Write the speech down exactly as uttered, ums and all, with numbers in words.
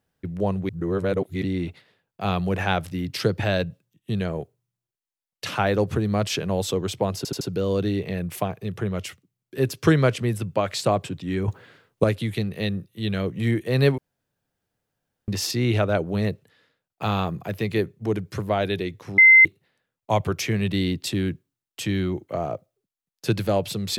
one week or Red Oak um, would have the trip head, you know, title pretty much, and also responsibility, and, fi- and pretty much it's pretty much means the buck stops with you. Like you can, and you know, you and it to see how that went. Um, I think it would have provided a great opportunity to to uh, to develop some